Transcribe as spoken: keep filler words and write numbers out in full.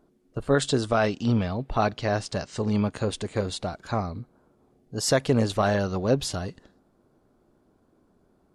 The first is via email, podcast at thelema coast to coast dot com. The second is via the website,